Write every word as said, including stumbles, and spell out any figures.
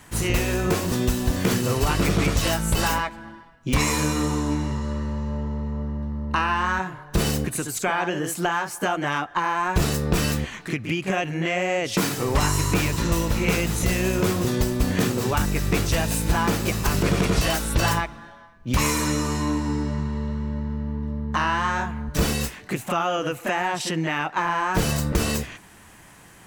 too. Oh, I could be just like you. I could subscribe to this lifestyle now. I could be cutting edge. Oh, I could be a cool kid too. Oh, I could be just like you. I could be just like you. I could follow the fashion now. I